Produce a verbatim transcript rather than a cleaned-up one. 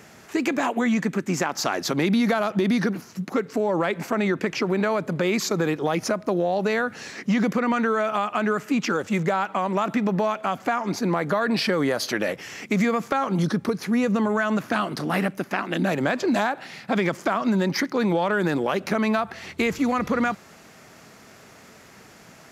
Think about where you could put these outside. So maybe you got, a, maybe you could put four right in front of your picture window at the base so that it lights up the wall there. You could put them under a, uh, under a feature. If you've got, um, a lot of people bought uh, fountains in my garden show yesterday. If you have a fountain, you could put three of them around the fountain to light up the fountain at night. Imagine that, having a fountain and then trickling water and then light coming up. If you want to put them out